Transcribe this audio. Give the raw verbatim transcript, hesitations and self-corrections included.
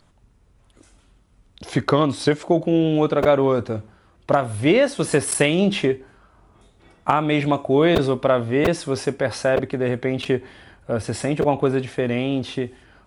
ficando, se você ficou com outra garota, pra ver se você sente a mesma coisa, ou pra ver se você percebe que de repente uh, você sente alguma coisa diferente,